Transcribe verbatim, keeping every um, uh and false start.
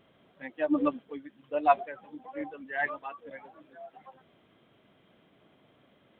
क्या मतलब कोई भी दल आपका ऐसा कुछ दल जाएगा बात करेगा?